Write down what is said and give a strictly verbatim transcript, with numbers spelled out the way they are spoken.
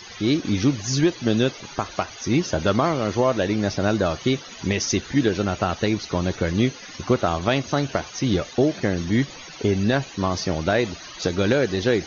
Et il joue dix-huit minutes par partie. Ça demeure un joueur de la Ligue nationale de hockey, mais c'est plus le Jonathan Toews qu'on a connu. Écoute, en vingt-cinq parties, il n'y a aucun but et neuf mentions d'aide. Ce gars-là a déjà été